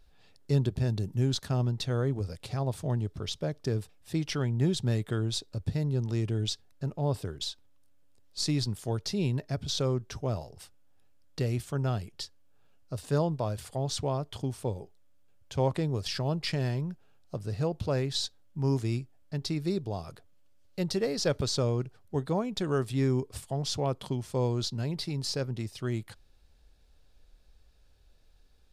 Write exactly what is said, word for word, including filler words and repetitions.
Independent news commentary with a California perspective featuring newsmakers, opinion leaders, and authors. Season fourteen, Episode twelve, Day for Night, a film by Francois Truffaut, talking with Sean Chang of the Hill Place movie and T V blog. In today's episode, we're going to review Francois Truffaut's nineteen seventy-three